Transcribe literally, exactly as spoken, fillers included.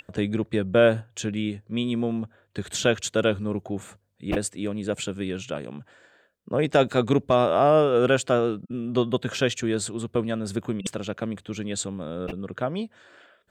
tej grupie B, czyli minimum tych trzech, czterech nurków jest i oni zawsze wyjeżdżają. No i taka grupa, a reszta do, do tych sześciu jest uzupełniane zwykłymi strażakami, którzy nie są nurkami.